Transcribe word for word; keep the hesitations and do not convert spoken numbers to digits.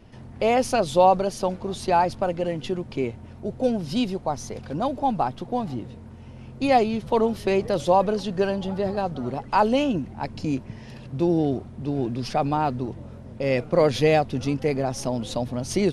Essas obras são cruciais para garantir o quê? O convívio com a seca, não o combate, o convívio. E aí foram feitas obras de grande envergadura. Além aqui do, do, do chamado é, projeto de integração do São Francisco,